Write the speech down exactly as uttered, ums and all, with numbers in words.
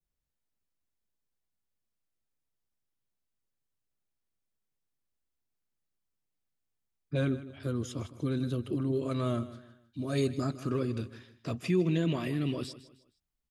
حلو، حلو، صح، كل اللي أنت بتقوله أنا مؤيد معاك في الرأي ده. طب في أغنية معينة مؤثرة